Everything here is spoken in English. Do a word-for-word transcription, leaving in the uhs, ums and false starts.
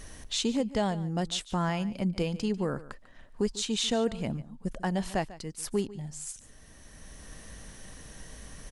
She had done much fine and dainty work, which she showed him with unaffected sweetness.